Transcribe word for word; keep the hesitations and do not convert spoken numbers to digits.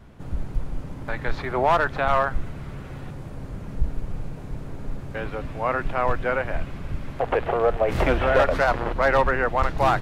I think I see the water tower. There's a water tower dead ahead. There's an aircraft right over here, one o'clock.